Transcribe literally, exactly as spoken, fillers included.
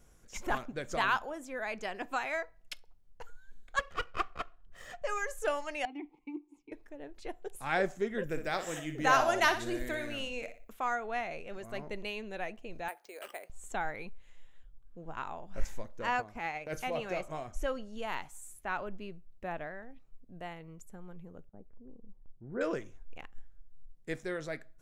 That, that's that was your identifier? There were so many other things you could have chosen. I figured that that one you'd be That one actually yeah, threw yeah. me far away. It was wow. like the name that I came back to. Okay, sorry. Wow. That's fucked up. Okay. Huh? That's Anyways, fucked up, huh? So yes, that would be better than someone who looked like me. Really? Yeah. If there was like